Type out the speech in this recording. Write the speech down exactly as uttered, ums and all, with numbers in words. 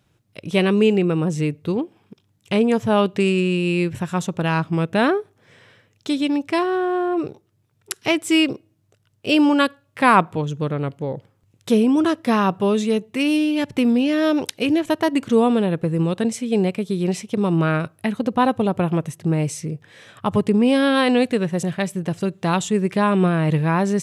για να μην είμαι μαζί του. Ένιωθα ότι θα χάσω πράγματα και γενικά έτσι ήμουνα κάπως, μπορώ να πω. Και ήμουνα κάπως γιατί απ' τη μία είναι αυτά τα αντικρουόμενα, ρε παιδί μου. Όταν είσαι γυναίκα και γίνεσαι και μαμά, έρχονται πάρα πολλά πράγματα στη μέση. Από τη μία εννοείται δεν θες να χάσεις την ταυτότητά σου, ειδικά άμα εργάζεσαι